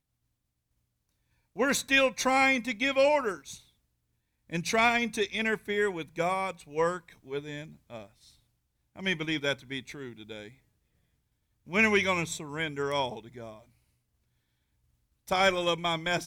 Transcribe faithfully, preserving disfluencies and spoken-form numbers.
We're still trying to give orders and trying to interfere with God's work within us. How many believe that to be true today? When are we going to surrender all to God? Title of my message